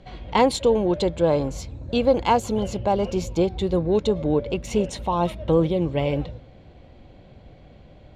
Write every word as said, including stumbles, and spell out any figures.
and stormwater drains, even as the municipality's debt to the water board exceeds five billion rand.